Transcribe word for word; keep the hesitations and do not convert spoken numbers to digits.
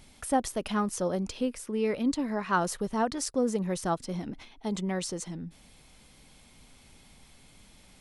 accepts the counsel and takes Lear into her house without disclosing herself to him and nurses him.